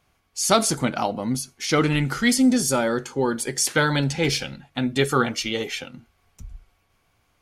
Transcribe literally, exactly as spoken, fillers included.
Subsequent albums showed an increasing desire towards experimentation and differentiation.